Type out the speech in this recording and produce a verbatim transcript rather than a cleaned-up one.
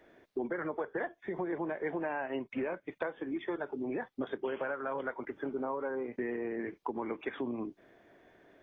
Bomberos no puede esperar, sí, es una es una entidad que está al servicio de la comunidad. No se puede parar la, la construcción de una obra de, de como lo que es un